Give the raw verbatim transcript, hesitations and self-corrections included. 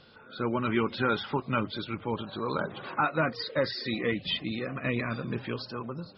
So one of your terse footnotes is reported to allege. Uh, that's S C H E M A, Adam, if you're still with us.